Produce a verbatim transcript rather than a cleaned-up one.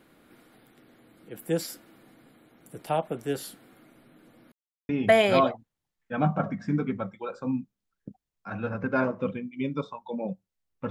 if this, the top of this. Sí, pero, no, y además siento que en particular son, los atletas de alto rendimiento son como